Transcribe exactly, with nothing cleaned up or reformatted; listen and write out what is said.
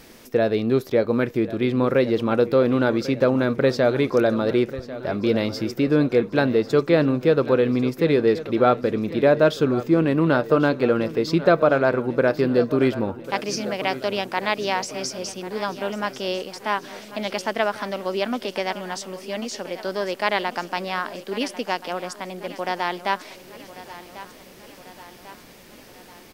La ministra de Industria, Comercio y Turismo, Reyes Maroto, en una visita a una empresa agrícola en Madrid, también ha insistido en que el plan de choque anunciado por el Ministerio de Escrivá permitirá dar solución en una zona que lo necesita para la recuperación del turismo. La crisis migratoria en Canarias es, es sin duda un problema que está, en el que está trabajando el Gobierno, que hay que darle una solución y sobre todo de cara a la campaña turística, que ahora están en temporada alta.